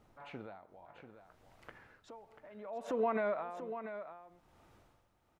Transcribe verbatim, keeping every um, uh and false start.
to that water. So, and you also want to also want to um,